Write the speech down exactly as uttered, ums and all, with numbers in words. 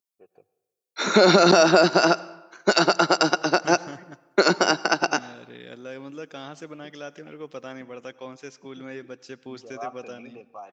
अरे अल्लाह, मतलब कहाँ से बना के लाते मेरे को पता नहीं पड़ता, कौन से स्कूल में ये बच्चे पूछते थे पता नहीं।